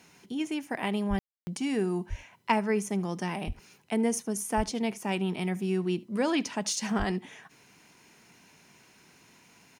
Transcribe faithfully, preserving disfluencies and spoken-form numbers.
easy for anyone to do every single day. And this was such an exciting interview. We really touched on